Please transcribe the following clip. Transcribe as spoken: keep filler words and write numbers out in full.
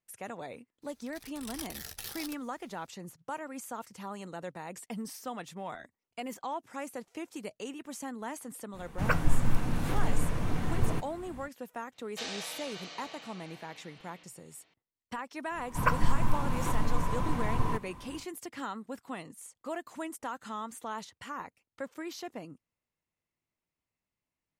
getaway, like European linen, premium luggage options, buttery soft Italian leather bags, and so much more. And is all priced at fifty to eighty percent less than similar brands. Plus, Quince only works with factories that use safe and ethical manufacturing practices. Pack your bags with high-quality essentials you'll be wearing for vacations to come with Quince. Go to quince.com slash pack for free shipping.